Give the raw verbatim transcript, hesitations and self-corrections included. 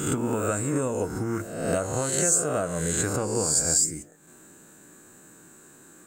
شما وحید آقاپور در پادکست برنامه کتاب باز هستید.